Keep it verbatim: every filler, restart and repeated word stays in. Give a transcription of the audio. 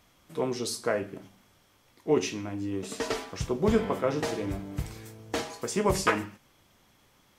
в том же скайпе. Очень надеюсь. А что будет, покажет время. Спасибо всем.